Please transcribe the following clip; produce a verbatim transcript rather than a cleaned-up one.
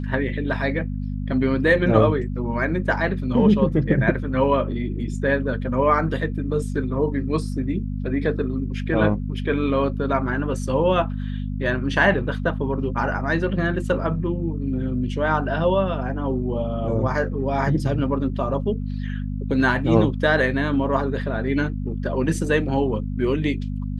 هل يحل حاجه. كان بيبقى متضايق منه اه. قوي، ومع ان انت عارف ان هو شاطر، يعني عارف ان هو ي- يستاهل ده. كان هو عنده حته بس اللي هو بيبص دي، فدي كانت المشكله اه. المشكله اللي هو طلع معانا. بس هو يعني مش عارف ده اختفى برضه. ع- انا عايز اقول لك إن انا لسه مقابله من من شويه على القهوه، انا اه. وواحد واحد صاحبنا برضه انت تعرفه. كنا قاعدين اه. وبتاع، لقيناه مره واحده داخل علينا وبتاع، ولسه زي ما هو بيقول لي